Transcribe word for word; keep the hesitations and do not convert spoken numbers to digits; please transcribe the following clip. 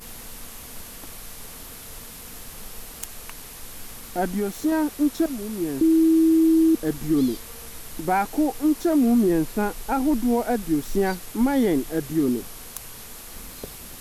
Aduosia nkyɛmu mmiɛnsa aduonu. Baako nkyɛmu mmiɛnsa ahodoɔ aduosia ma yɛn aduonu.